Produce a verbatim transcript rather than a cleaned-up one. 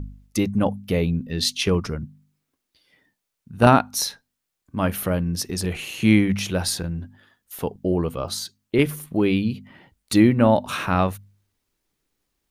did not gain as children. That, my friends, is a huge lesson for all of us. If we do not have